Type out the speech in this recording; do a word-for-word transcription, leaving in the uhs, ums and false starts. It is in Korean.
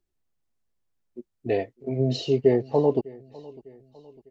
네, 음식의 선호도,